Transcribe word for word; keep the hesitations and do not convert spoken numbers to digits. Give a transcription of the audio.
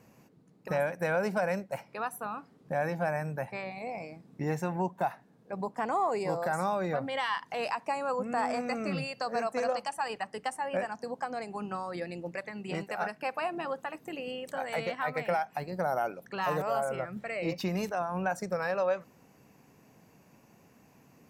Te, te veo diferente. ¿Qué pasó? Te veo diferente. ¿Qué? ¿Y eso busca? ¿Los buscanovios? Buscanovios. Pues mira, eh, es que a mí me gusta mm, este estilito, pero, estilo. pero estoy casadita, estoy casadita, eh. no estoy buscando ningún novio, ningún pretendiente, ah, pero es que pues me gusta el estilito, hay déjame. Que, hay, que clara, hay que aclararlo. Claro, hay que aclararlo. Siempre. Y chinita, un lacito, nadie lo ve.